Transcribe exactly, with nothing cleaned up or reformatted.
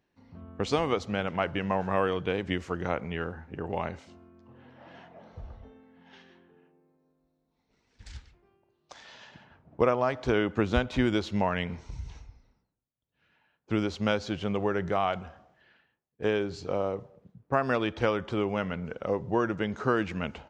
For some of us men, it might be Memorial Day if you've forgotten your, your wife. What I'd like to present to you this morning through this message in the Word of God is uh, primarily tailored to the women, a word of encouragement